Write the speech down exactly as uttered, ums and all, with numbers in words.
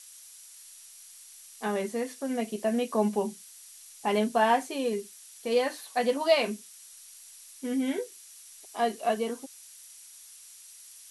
A veces, pues, me quitan mi compu. Salen fácil. Si ayer ayer jugué. Ujú. A ayer ju